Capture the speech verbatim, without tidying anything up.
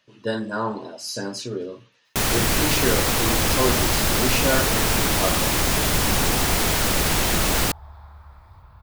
Then known as Sensorial, the future of intelligence, Richard and Hugh Hutton.